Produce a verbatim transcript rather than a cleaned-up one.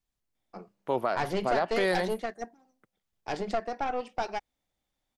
Pô, vai, a gente vale a até, pena, a hein? gente até, a gente até parou de pagar